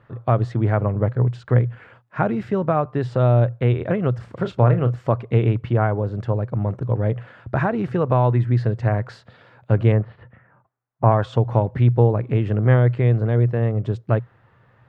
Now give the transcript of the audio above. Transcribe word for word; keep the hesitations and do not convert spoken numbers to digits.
obviously we have it on record, which is great. How do you feel about this? Uh, a, I don't even know. What the, first of all, I didn't know what the fuck A A P I was until like a month ago, right? But how do you feel about all these recent attacks against our so-called people, like Asian Americans and everything, and just like